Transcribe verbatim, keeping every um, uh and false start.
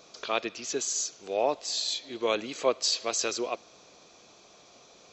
gerade dieses Wort überliefert, was er so ab